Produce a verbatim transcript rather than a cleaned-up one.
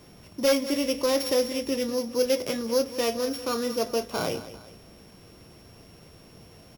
The injury required surgery to remove bullet and wood fragments from his upper thigh.